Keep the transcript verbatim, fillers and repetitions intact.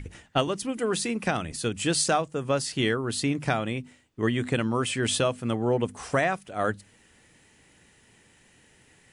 Uh, let's move to Racine County. So just south of us here, Racine County, where you can immerse yourself in the world of craft art.